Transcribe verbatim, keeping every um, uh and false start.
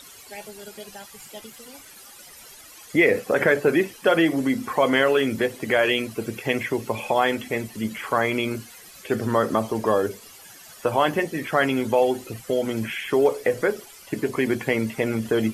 describe a little bit about the study to us? Yes. Okay, so this study will be primarily investigating the potential for high-intensity training to promote muscle growth. So high-intensity training involves performing short efforts, typically between ten and thirty